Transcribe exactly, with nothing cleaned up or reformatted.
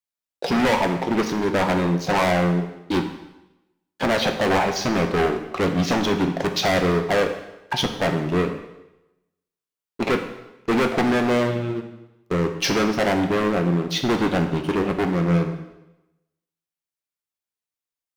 굴러가면 부르겠습니다 하는 생활이 편하셨다고 했음에도 그런 이성적인 고찰을 할, 하셨다는 게, 이게 되게 보면은 그 주변 사람들 아니면 친구들이랑 얘기를 해보면은